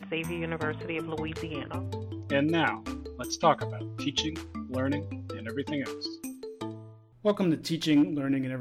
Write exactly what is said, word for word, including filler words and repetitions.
Xavier University of Louisiana. And now, let's talk about teaching, learning, and everything else. Welcome to Teaching, Learning, and Everything